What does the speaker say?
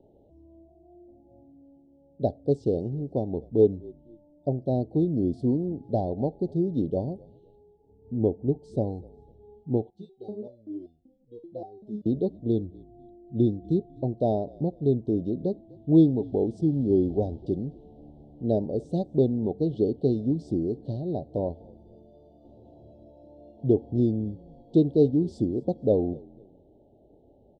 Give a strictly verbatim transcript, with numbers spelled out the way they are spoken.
Đặt cái xẻng qua một bên, ông ta cúi người xuống đào móc cái thứ gì đó. Một lúc sau, một chiếc đầu lâu người được đào từ dưới đất lên. Liên tiếp ông ta móc lên từ dưới đất nguyên một bộ xương người hoàn chỉnh, nằm ở sát bên một cái rễ cây vú sữa khá là to. Đột nhiên, trên cây vú sữa bắt đầu